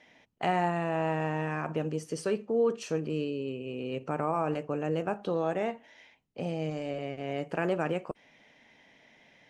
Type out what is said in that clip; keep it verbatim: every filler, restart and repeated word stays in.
Ehm, abbiam visto i suoi cuccioli, parole con l'allevatore, e tra le varie co